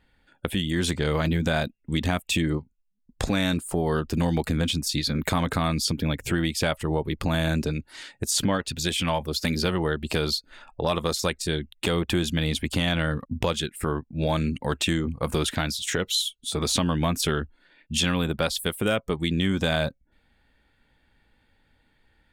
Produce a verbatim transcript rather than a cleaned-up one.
a few years ago, I knew that we'd have to plan for the normal convention season. Comic-Con's something like three weeks after what we planned, and it's smart to position all of those things everywhere because a lot of us like to go to as many as we can or budget for one or two of those kinds of trips. So the summer months are generally the best fit for that, but we knew that